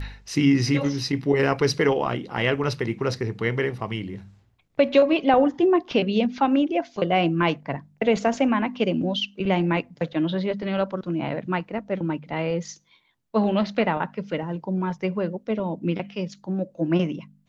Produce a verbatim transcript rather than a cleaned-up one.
Sí, sí, Yo, sí pueda, pues, pero hay, hay algunas películas que se pueden ver en familia. pues yo vi, la última que vi en familia fue la de Minecraft, pero esta semana queremos, y la de Minecraft, pues yo no sé si he tenido la oportunidad de ver Minecraft, pero Minecraft es, pues uno esperaba que fuera algo más de juego, pero mira que es como comedia.